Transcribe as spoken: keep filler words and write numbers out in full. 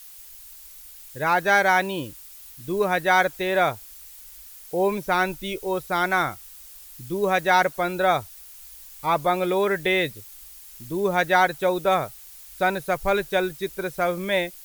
राजा रानी, दू हजार तेरह, ओम शान्ति ओशाना, दू हजार पन्द्रह आ बंगलोर डेज, दू हजार चौदह सन सफल चलचित्रसभमे